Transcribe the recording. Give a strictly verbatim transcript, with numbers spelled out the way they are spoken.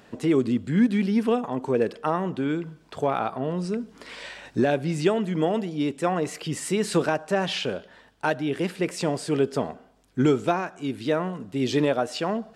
Au début du livre, en Qohélet un, deux, trois à onze, la vision du monde y étant esquissée se rattache à des réflexions sur le temps, le va-et-vient des générations